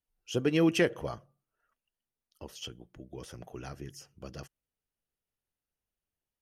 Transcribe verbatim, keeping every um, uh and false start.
żeby nie uciekła — ostrzegł półgłosem kulawiec, badawczo